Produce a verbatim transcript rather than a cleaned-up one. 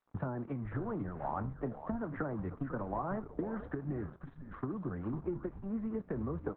time enjoying your lawn instead of trying to keep it alive, there's good news. TruGreen is the easiest and most